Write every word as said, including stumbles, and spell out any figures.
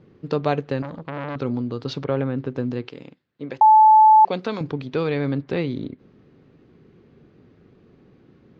punto aparte, ¿no? Otro mundo. Entonces probablemente tendré que investigar. Cuéntame un poquito brevemente y